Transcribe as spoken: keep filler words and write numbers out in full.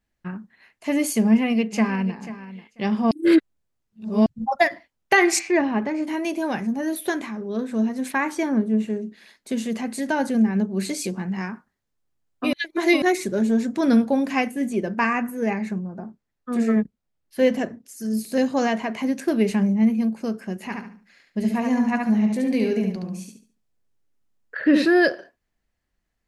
他就喜欢上一个渣男，然后我但但是哈，但是他那天晚上他在算塔罗的时候，他就发现了，就是就是他知道这个男的不是喜欢他，因为他最开始的时候是不能公开自己的八字呀什么的，就嗯，是所以他所以后来他他就特别伤心，他那天哭的可惨，我就发现了他可能还真的有点东西。可是